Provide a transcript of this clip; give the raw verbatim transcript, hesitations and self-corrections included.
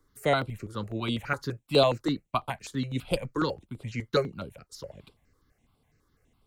therapy, for example, where you've had to delve deep, but actually you've hit a block because you don't know that side.